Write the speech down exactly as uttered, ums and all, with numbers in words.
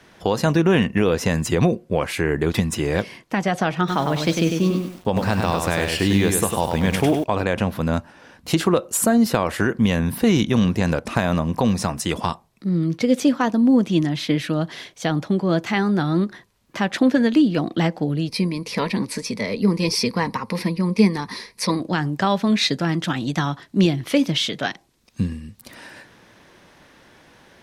活相对论热线节目，我是刘俊杰。大家早上好，我是谢欣。我们看到在十一月四号本月初，澳大利亚政府呢提出了三小时免费用电的太阳能共享计划。嗯，这个计划的目的呢是说，想通过太阳能它充分的利用来鼓励居民调整自己的用电习惯，把部分用电呢从晚高峰时段转移到免费的时段。嗯，